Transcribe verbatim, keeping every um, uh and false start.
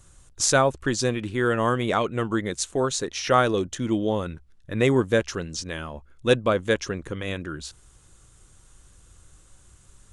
The South presented here an army outnumbering its force at Shiloh two to one, and they were veterans now, led by veteran commanders.